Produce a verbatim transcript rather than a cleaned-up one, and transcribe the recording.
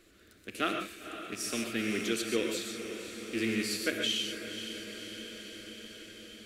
The clap is something we just got using this fetch